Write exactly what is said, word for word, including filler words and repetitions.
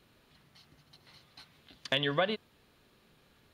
and you're ready